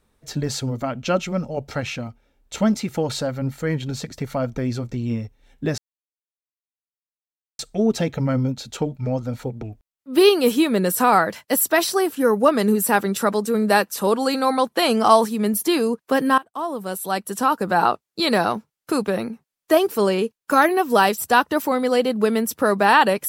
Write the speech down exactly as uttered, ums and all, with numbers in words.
to listen without judgment or pressure, twenty-four seven, three hundred sixty-five days of the year. Let's all take a moment to talk more than football. Being a human is hard, especially if you're a woman who's having trouble doing that totally normal thing all humans do, but not all of us like to talk about. You know, pooping. Thankfully, Garden of Life's doctor-formulated women's probiotics